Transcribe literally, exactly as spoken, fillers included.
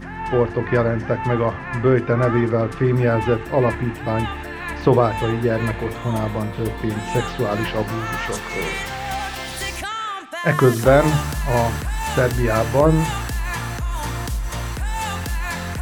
portok jelentek meg a Böjte nevével fémjelzett alapítvány szlovákiai gyermekotthonában történt szexuális abúzusokról. Eközben a Szerbiában